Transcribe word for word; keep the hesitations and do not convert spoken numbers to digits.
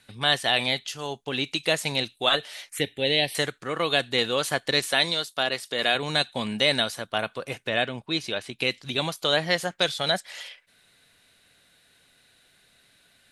Es más, han hecho políticas en el cual se puede hacer prórrogas de dos a tres años para esperar una condena, o sea, para po- esperar un juicio. Así que, digamos, todas esas personas